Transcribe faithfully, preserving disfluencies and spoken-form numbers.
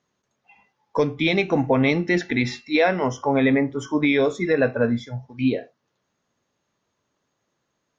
Contiene componentes cristianos con elementos judíos y de la tradición judía.